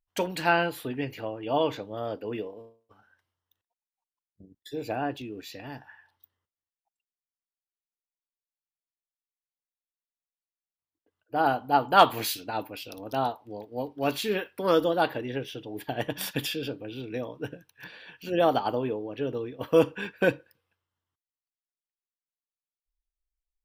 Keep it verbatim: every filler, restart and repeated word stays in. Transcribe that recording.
中餐随便挑，要什么都有，吃啥就有啥。那那那不是，那不是，我那我我我去多伦多，那肯定是吃中餐，吃什么日料的？日料哪都有，我这都有。